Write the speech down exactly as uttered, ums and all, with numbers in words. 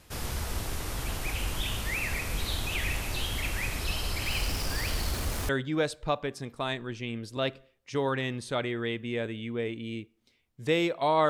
There are U S puppets and client regimes like Jordan, Saudi Arabia, the U A E. They are